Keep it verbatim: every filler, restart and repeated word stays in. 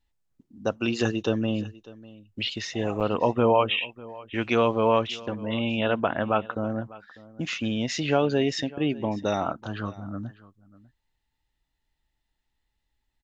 da Blizzard também, me esqueci agora, Overwatch, joguei Overwatch também, era ba- é bacana. Enfim, esses jogos aí é sempre bom dar tá jogando, né?